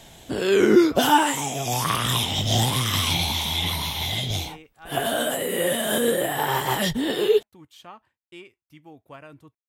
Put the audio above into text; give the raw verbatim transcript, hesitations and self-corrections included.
e tipo quarantotto